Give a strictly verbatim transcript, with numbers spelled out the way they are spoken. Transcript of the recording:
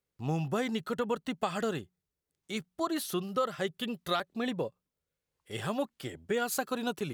ମୁମ୍ବାଇ ନିକଟବର୍ତ୍ତୀ ପାହାଡ଼ରେ ଏପରି ସୁନ୍ଦର ହାଇକିଂ ଟ୍ରାକ୍ ମିଳିବ, ଏହା ମୁଁ କେବେ ଆଶା କରି ନଥିଲି।